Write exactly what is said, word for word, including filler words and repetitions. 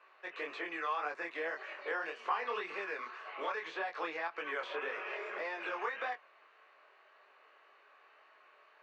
It continued on. I think Aaron, Aaron had finally hit him. What exactly happened yesterday? And uh, way back